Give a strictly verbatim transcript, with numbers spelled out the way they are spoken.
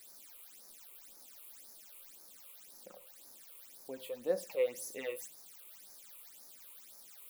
which in this case is